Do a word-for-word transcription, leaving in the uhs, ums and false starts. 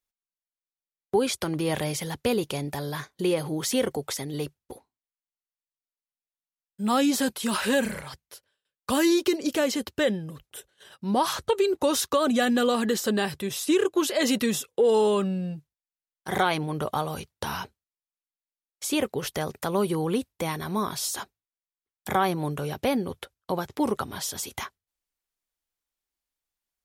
Puiston viereisellä pelikentällä liehuu sirkuksen lippu. Naiset ja herrat, kaiken ikäiset pennut, mahtavin koskaan Jännälahdessa nähty sirkusesitys on... Raimundo aloittaa. Sirkusteltta lojuu litteänä maassa. Raimundo ja pennut ovat purkamassa sitä.